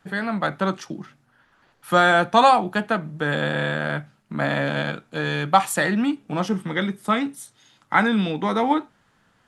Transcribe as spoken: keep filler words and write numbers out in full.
فعلا بعد ثلاث شهور. فطلع وكتب آه، ما- آه، بحث علمي ونشر في مجلة ساينس عن الموضوع دوت.